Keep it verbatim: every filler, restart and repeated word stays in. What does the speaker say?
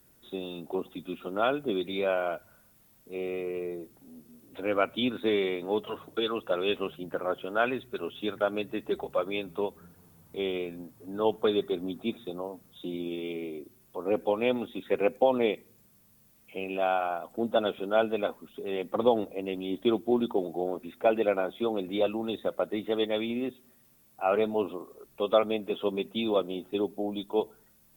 inconstitucional, debería eh, rebatirse en otros fueros, tal vez los internacionales, pero ciertamente este copamiento eh, no puede permitirse, ¿no? Si reponemos, si se repone en la Junta Nacional de la eh, perdón, en el Ministerio Público como, como fiscal de la Nación el día lunes a Patricia Benavides, habremos totalmente sometido al Ministerio Público